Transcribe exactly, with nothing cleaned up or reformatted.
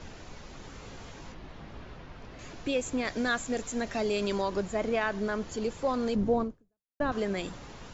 Песня «Насмерть на колени могут» зарядном телефонный бонг заправленный.